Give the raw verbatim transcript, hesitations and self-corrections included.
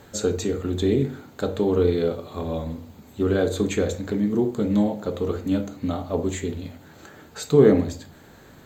тех людей, которые являются участниками группы, но которых нет на обучении. Стоимость